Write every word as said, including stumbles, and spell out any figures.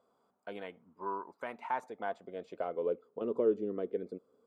Again, a br- fantastic matchup against Chicago. Like, Wendell Carter Junior might get into